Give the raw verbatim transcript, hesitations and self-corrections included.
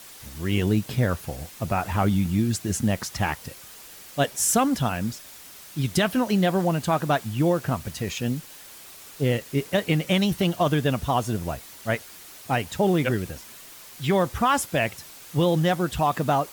really careful about how you use this next tactic. But sometimes you definitely never want to talk about your competition in, in anything other than a positive light, right? I totally agree yep. with this. Your prospect will never talk about